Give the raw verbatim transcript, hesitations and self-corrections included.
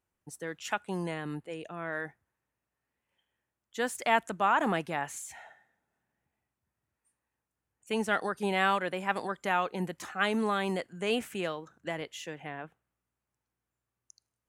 They're chucking them. They are just at the bottom, I guess. Things aren't working out, or they haven't worked out in the timeline that they feel that it should have.